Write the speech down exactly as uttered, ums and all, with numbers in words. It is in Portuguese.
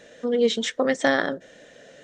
E a gente começar